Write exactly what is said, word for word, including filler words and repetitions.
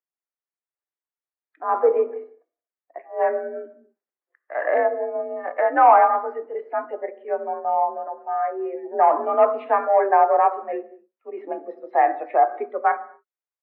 No, vedi, ehm, eh, eh, no, è una cosa interessante perché io non ho, non ho mai, no, non ho diciamo lavorato nel turismo in questo senso, cioè affitto parti